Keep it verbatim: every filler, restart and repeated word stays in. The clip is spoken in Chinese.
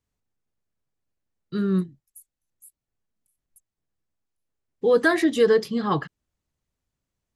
嗯，我当时觉得挺好看。